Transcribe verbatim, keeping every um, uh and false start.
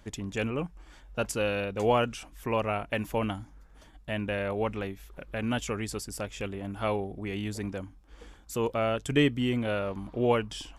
it in general. That's uh, the word flora and fauna and uh, wildlife and natural resources actually, and how we are using them. So uh, today being um, World